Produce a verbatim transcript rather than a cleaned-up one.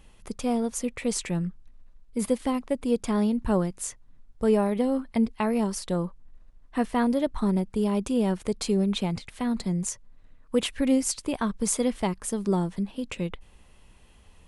The tale of Sir Tristram is the fact that the Italian poets, Boiardo and Ariosto, have founded upon it the idea of the two enchanted fountains, which produced the opposite effects of love and hatred.